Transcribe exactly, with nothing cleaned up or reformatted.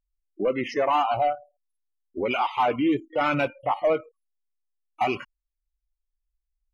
وبشرائها، والأحاديث كانت تحث